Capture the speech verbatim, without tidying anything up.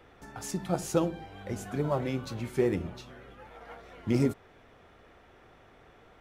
A situação é extremamente diferente. Me